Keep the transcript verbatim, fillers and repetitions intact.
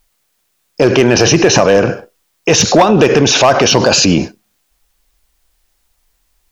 El que necessites saber és quant de temps fa que sóc ací.